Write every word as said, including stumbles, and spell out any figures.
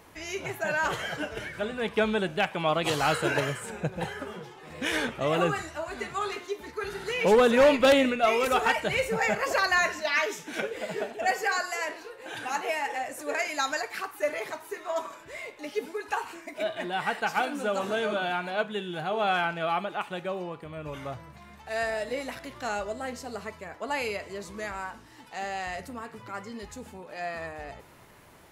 فيك صراحه. خلينا نكمل الضحكه مع راجل العسل ده بس. اولا هو انت المغلي كيف الكل ليش هو اليوم باين من اوله حتى ليش سهيل رجع لارج عايش رجع لارج معناها سهيل عمل لك حط صريخه سيبو اللي كيف قلت لا حتى حمزه والله يعني قبل الهوا يعني عمل احلى جو هو كمان والله. آه ليه الحقيقه والله ان شاء الله هكا والله يا جماعه. آه انتم معاكم قاعدين تشوفوا آه